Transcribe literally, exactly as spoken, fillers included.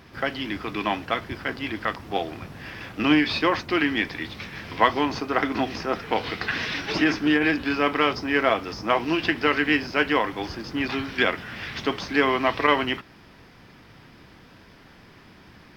Ходили ходуном, так и ходили, как волны. Ну и все, что ли, Митрич? Вагон содрогнулся от хохота. Все смеялись безобразно и радостно, а внучек даже весь задергался снизу вверх, чтоб слева направо не...